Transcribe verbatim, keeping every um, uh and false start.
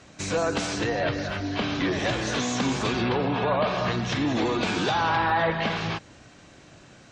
Success, you have the supernova and you were like